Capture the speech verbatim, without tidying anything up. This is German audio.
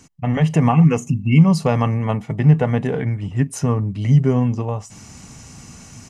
Man möchte meinen, dass die Venus, weil man, man verbindet damit ja irgendwie Hitze und Liebe und sowas.